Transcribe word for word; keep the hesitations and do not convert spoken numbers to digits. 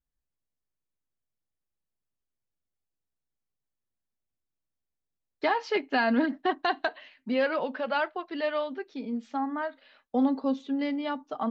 Gerçekten mi? Bir ara o kadar popüler oldu ki insanlar onun kostümlerini yaptı.